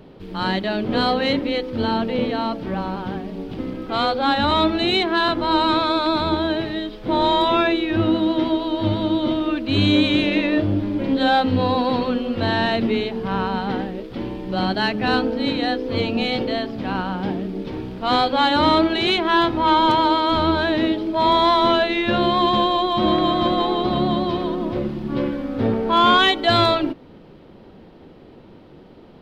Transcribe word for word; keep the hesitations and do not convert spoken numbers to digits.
I don't know if it's cloudy or bright, 'cause I only have eyes for you, dear. The moon may be high, but I can't see a thing in the sky, 'cause I only have eyes for you. I don't